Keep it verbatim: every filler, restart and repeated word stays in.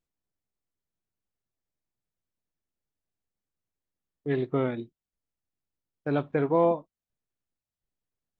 बिल्कुल। चल अब तेरे को